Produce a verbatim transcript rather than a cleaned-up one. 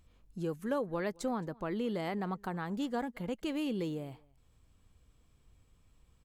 எவ்ளோ உழைச்சும் அந்த பள்ளில நமக்கான அங்கீகாரம் கிடைக்கவே இல்லையே.